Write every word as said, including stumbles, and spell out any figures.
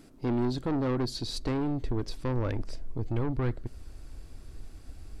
A musical note is sustained to its full length, with no break between.